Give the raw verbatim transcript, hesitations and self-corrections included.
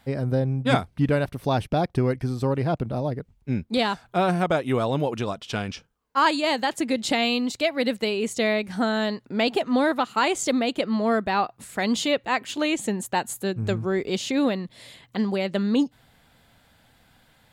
and then yeah. you, you don't have to flash back to it because it's already happened. I like it. Mm. Yeah. Uh, how about you, Ellen? What would you like to change? Ah, uh, yeah, that's a good change. Get rid of the Easter egg hunt. Make it more of a heist and make it more about friendship, actually, since that's the, mm-hmm. the root issue and, and where the meat